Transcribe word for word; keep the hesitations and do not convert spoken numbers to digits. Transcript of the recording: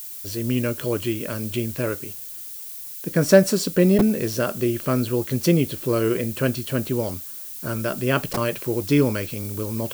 immuno-oncology and gene therapy. The consensus opinion is that the funds will continue to flow in twenty twenty-one and that the appetite for deal-making will not